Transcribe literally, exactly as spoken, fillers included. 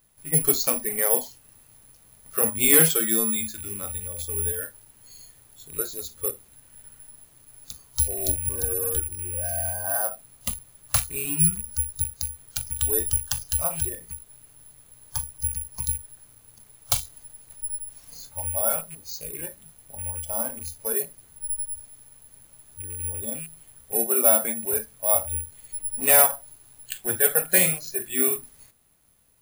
You can put something else from here, so you don't need to do nothing else over there. So let's just put overlapping with object. Let's compile, let's save it. One more time, let's play it. Here we go again. Overlapping with object. Now, with different things, if you